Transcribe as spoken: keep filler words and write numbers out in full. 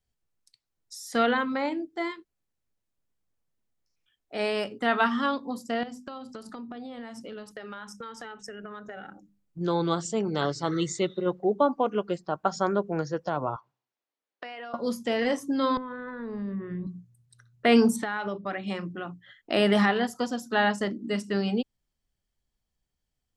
Solamente eh, trabajan ustedes dos, dos compañeras, y los demás no hacen absolutamente nada. No, no hacen nada, o sea, ni se preocupan por lo que está pasando con ese trabajo. Pero ustedes no han pensado, por ejemplo, eh, dejar las cosas claras de- desde un inicio.